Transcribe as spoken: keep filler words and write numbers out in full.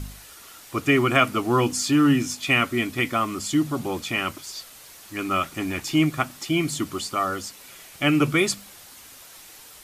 But they would have the World Series champion take on the Super Bowl champs in the in the team team superstars, and the base